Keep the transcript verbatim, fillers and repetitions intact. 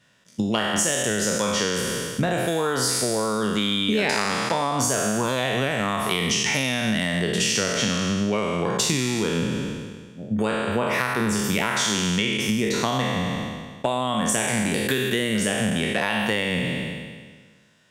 like I said, there's a bunch of metaphors for the yeah. bombs that went off in Japan and the destruction of World War Two and what what happens if we actually make the atomic bomb. Is that going to be a good thing? Is that going to be a bad thing?